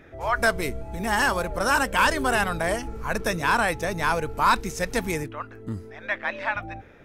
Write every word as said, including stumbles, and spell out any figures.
ഓട്ടപ്പി പിന്നെ ഒരു പ്രധാന കാര്യം പറയാനുണ്ട്. അടുത്ത ഞായറാഴ്ച ഞാൻ ഒരു പാർട്ടി സെറ്റപ്പ് ചെയ്തിട്ടുണ്ട്. എന്റെ കല്യാണത്തിന്